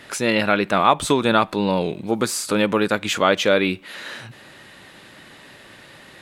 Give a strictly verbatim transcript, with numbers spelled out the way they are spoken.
Nehrali tam absolútne naplno, vôbec to neboli takí Švajčiari.